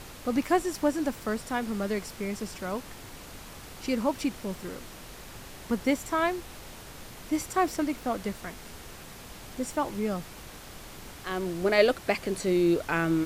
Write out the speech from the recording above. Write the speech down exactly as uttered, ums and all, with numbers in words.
But because this wasn't the first time her mother experienced a stroke, she had hoped she'd pull through. But this time, this time something felt different. This felt real. Um, when I look back into um,